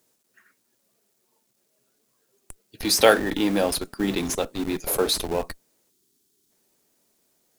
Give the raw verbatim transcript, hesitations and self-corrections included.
If you start your emails with greetings, let me be the first to look.